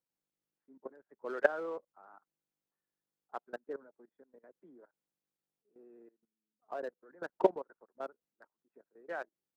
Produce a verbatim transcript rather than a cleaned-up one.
sin ponerse colorado, a, a plantear una posición negativa. Eh, ahora, el problema es cómo reformar la justicia federal.